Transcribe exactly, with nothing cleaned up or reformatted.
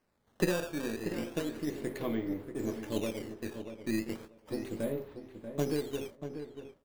Thank you for coming in this cold weather today.